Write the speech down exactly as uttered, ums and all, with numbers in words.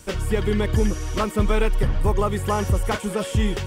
Sjebim me kum, lancam veretke, dvoglavi slanca, skaču za šir.